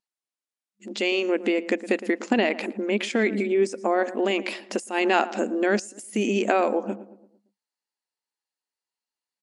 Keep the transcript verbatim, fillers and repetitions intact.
Jane would be a good fit for your clinic. Make sure you use our link to sign up, Nurse C E O.